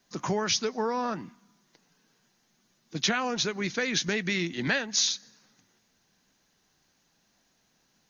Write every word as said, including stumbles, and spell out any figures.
the course that we're on. The challenge that we face may be immense,